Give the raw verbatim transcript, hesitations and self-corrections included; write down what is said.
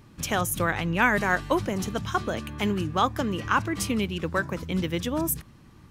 Retail store and yard are open to the public, and we welcome the opportunity to work with individuals